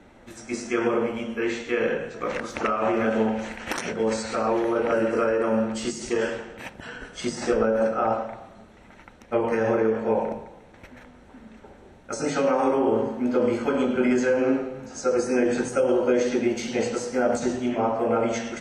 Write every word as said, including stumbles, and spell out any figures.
Vždycky z těch hor vidíte ještě třeba kus trávy nebo, nebo skálu, ale tady teda jenom čistě, čistě led a velké hory okolo. Já jsem šel nahoru tímto východním pilířem, se myslím, že představu, to je ještě větší než ta stěna před ním, má to na výšku